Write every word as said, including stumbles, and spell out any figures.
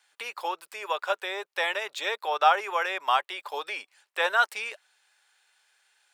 માટી ખોદતી વખતે તેણે જે કોદાળી વડે માટી ખોદી તેનાથી